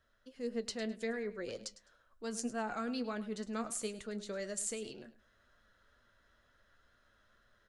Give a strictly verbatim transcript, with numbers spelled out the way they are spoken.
who had turned very red, was the only one who did not seem to enjoy the scene.